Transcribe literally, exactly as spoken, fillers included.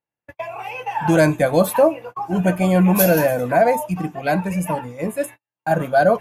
Durante agosto, un pequeño número de aeronaves y tripulantes estadounidenses arribaron